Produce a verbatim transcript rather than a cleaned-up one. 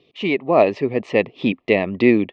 She it was who had said, "Heap damn dude."